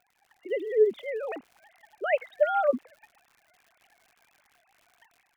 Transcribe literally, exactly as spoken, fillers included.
Like so!